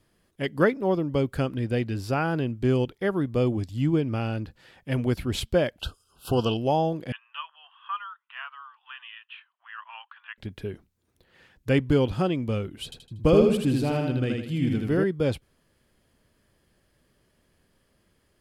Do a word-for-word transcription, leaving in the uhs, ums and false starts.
At Great Northern Bow Company, they design and build every bow with you in mind and with respect for the long and noble hunter-gatherer lineage we are all connected to. They build hunting bows, bows designed to make you the very best